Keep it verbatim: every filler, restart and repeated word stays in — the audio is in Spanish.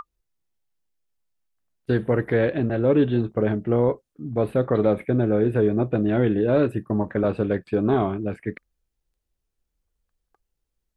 Sí, porque en el Origins, por ejemplo, vos te acordás que en el Odyssey uno tenía habilidades y como que las seleccionaba, las que